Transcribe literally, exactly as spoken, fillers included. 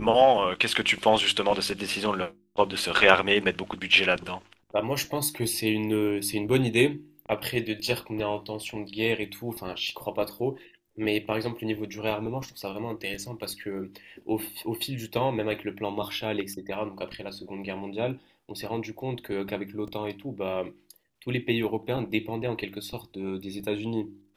Euh, Qu'est-ce que tu penses justement de cette décision de l'Europe de se réarmer, de mettre beaucoup de budget là-dedans? Bah, moi, je pense que c'est une, c'est une bonne idée. Après, de dire qu'on est en tension de guerre et tout, enfin, j'y crois pas trop. Mais par exemple, au niveau du réarmement, je trouve ça vraiment intéressant parce que au, fi- au fil du temps, même avec le plan Marshall, et cetera, donc après la Seconde Guerre mondiale, on s'est rendu compte que, qu'avec l'OTAN et tout, bah, tous les pays européens dépendaient en quelque sorte de- des États-Unis.